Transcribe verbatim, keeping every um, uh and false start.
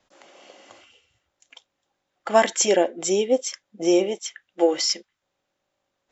квартира девять девять восемь